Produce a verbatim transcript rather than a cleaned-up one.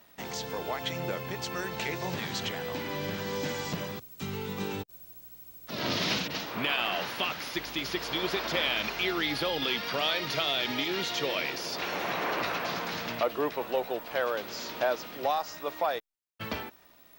Thanks for watching the Pittsburgh Cable News Channel. Now, Fox sixty-six News at ten, Erie's only primetime news choice. A group of local parents has lost the fight.